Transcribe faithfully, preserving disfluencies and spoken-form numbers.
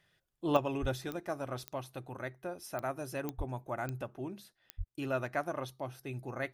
La valoració de cada resposta correcta serà de zero coma quaranta punts i la de cada resposta incorrecta